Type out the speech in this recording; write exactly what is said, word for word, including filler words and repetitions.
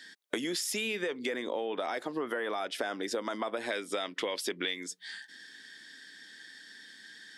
you see them getting older. I come from a very large family. So my mother has um, twelve siblings.